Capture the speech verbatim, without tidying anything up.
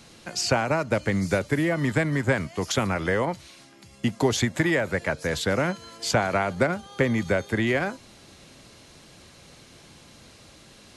σαράντα πενήντα τρία μηδέν μηδέν. Το ξαναλέω, είκοσι τρία δεκατέσσερα σαράντα πενήντα τρία